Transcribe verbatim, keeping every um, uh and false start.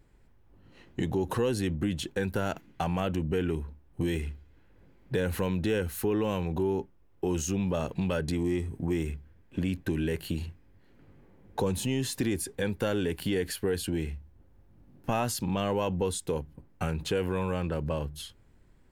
You go cross the bridge enter Ahmadu Bello way. Then from there follow am go Ozumba Mbadiwe way lead to Lekki. Continue straight enter Lekki Expressway. Pass Marwa bus stop and Chevron roundabout.